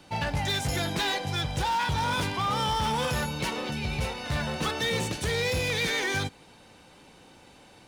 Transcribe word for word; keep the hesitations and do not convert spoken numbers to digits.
and disconnect the telephone. But these tears